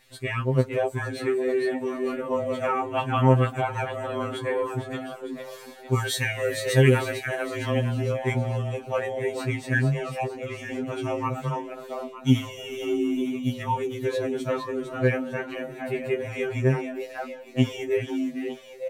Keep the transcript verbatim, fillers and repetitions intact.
y, y llevo veintitrés años trabajando en esta red, que, que, que me dio vida y de,